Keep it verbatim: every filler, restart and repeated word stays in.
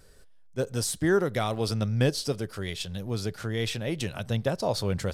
The, the Spirit of God was in the midst of the creation. It was the creation agent. I think that's also interesting.